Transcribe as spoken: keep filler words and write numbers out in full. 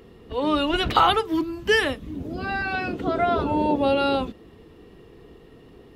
어, 오늘 바로 뭔데? 우와, 봐라. 오, 봐라.